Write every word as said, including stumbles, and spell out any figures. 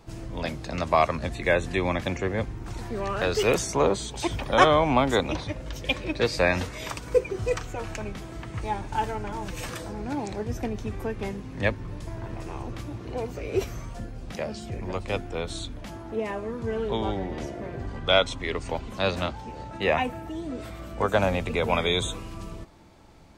linked in the bottom if you guys do want to contribute. If you want. Because this list, oh my goodness. Just saying. It's so funny. Yeah, I don't know. I don't know. We're just going to keep clicking. Yep. I don't know. We'll see. Guys, look at this. Yeah, we're really Ooh, loving this print. That's beautiful, it's isn't really it? Cute. Yeah. I think we're going to need to get one of these.